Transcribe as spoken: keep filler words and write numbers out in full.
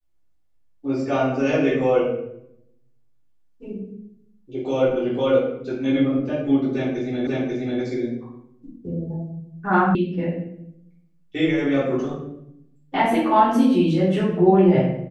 उसका आंसर है record. Record record जितने भी बनते हैं टूटते हैं किसी ना किसी दिन। यार, हाँ ठीक है। ठीक है, अभी आप पूछो। ऐसी कौन सी चीज है जो गोल है